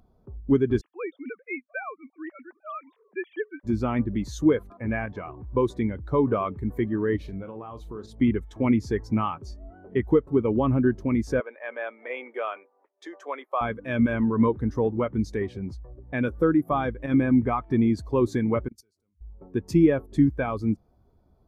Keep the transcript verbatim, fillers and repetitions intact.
With a displacement of eight thousand three hundred tons, this ship is designed to be swift and agile, boasting a CODOG configuration that allows for a speed of twenty-six knots. Equipped with a one hundred twenty-seven millimeter main gun, two twenty-five millimeter remote-controlled weapon stations, and a thirty-five millimeter Goktanese close-in weapon system, the T F two thousand